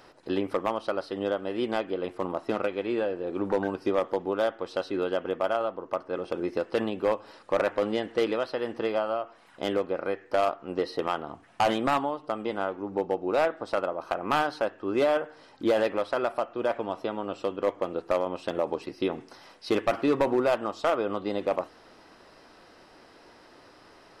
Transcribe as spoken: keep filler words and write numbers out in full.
Le informamos a la señora Medina que la información requerida desde el Grupo Municipal Popular pues ha sido ya preparada por parte de los servicios técnicos correspondientes y le va a ser entregada en lo que resta de semana. Animamos también al Grupo Popular pues a trabajar más, a estudiar y a desglosar las facturas como hacíamos nosotros cuando estábamos en la oposición. Si el Partido Popular no sabe o no tiene capacidad